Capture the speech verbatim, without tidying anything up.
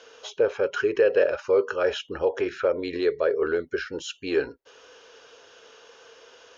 ist der Vertreter der erfolgreichsten Hockeyfamilie bei Olympischen Spielen.